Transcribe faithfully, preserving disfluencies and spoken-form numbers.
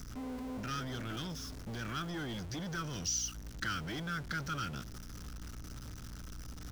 Radio Reloj de Radio Il Tirita dos, cadena catalana.